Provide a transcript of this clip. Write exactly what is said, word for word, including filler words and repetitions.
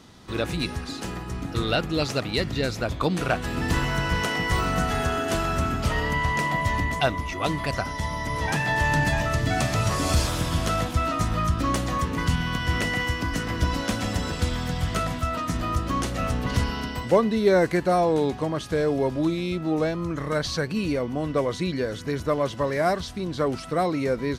Fotografies, l'Atles de viatges de Comràdio. Amb Joan Catà. Bon dia, què tal? Com esteu? Avui volem resseguir el món de les illes, des de les Balears fins a Austràlia, des